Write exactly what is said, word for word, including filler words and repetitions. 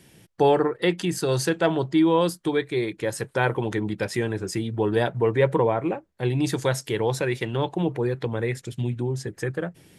Por X o Z motivos tuve que, que aceptar como que invitaciones así, volví a, volví a probarla. Al inicio fue asquerosa, dije, no, ¿cómo podía tomar esto? Es muy dulce, etcétera.